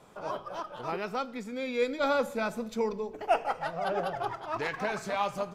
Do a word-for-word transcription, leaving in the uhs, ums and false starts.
राजा साहब किसी ने ये नहीं कहा सियासत छोड़ दो। देखे सियासत